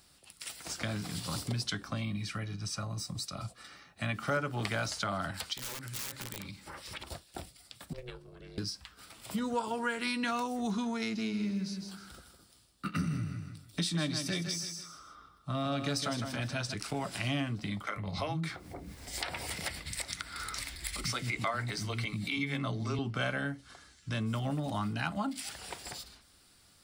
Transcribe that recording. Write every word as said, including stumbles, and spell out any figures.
This guy's like Mister Clean. He's ready to sell us some stuff. An incredible guest star. Gee, I wonder who that could be. We know who it is. You already know who it is. Issue ninety-six. Uh, guest star in the Fantastic Four and the Incredible Hulk. Looks like the art is looking even a little better than normal on that one.